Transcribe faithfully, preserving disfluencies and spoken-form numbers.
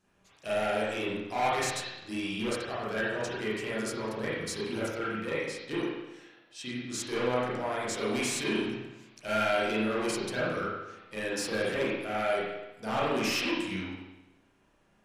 Uh, in August, the U S Department of Agriculture gave Kansas an ultimatum and said, you have thirty days, do it. She was still not complying, so we sued uh, in early September and said, hey, uh, not only should you